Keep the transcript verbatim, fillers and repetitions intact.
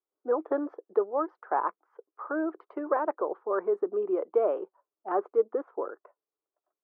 Milton's divorce tracts proved too radical for his immediate day, as did this work.